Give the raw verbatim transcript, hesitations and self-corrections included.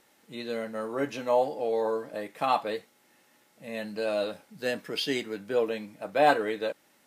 either an original or a copy, and uh, then proceed with building a battery that